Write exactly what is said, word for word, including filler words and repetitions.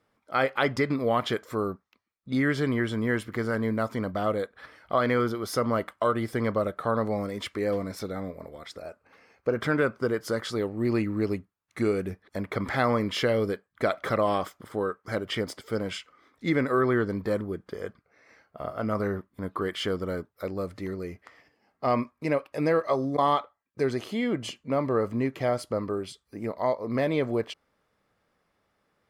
I, I didn't watch it for years and years and years because I knew nothing about it. All I knew was it was some like arty thing about a carnival on H B O, and I said, I don't want to watch that. But it turned out that it's actually a really, really good and compelling show that got cut off before it had a chance to finish, even earlier than Deadwood did. Uh, another you know great show that I, I love dearly. Um, you know, and there are a lot, there's a huge number of new cast members, you know, all, many of which